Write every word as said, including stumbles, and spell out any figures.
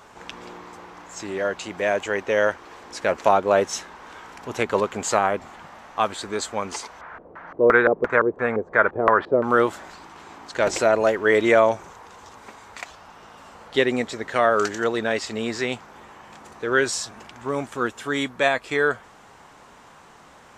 See the R T badge right there. It's got fog lights. We'll take a look inside. Obviously this one's loaded up with everything. It's got a power sunroof. It's got satellite radio. Getting into the car is really nice and easy. There is room for three back here.